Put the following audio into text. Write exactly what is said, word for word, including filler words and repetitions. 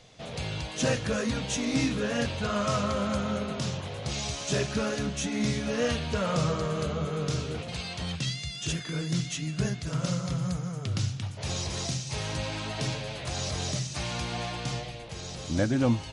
Čekajući vetar, čekajući vetar, čekajući vetar. Nedeljom